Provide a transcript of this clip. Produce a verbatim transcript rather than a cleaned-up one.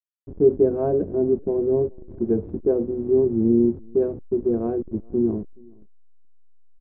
fédérale indépendante sous la supervision du ministère fédéral des Finances.